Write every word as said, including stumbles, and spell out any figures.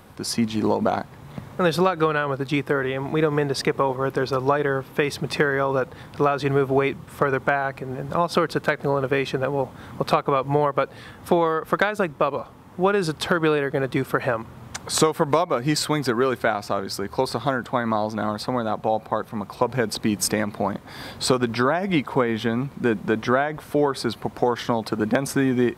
the C G low back. And there's a lot going on with the G thirty, and we don't mean to skip over it. There's a lighter face material that allows you to move weight further back, and, and all sorts of technical innovation that we'll we'll talk about more. But for for guys like Bubba, what is a turbulator going to do for him? So for Bubba, he swings it really fast, obviously, close to one hundred twenty miles an hour, somewhere in that ballpark from a club head speed standpoint. So the drag equation, the, the drag force is proportional to the density of the,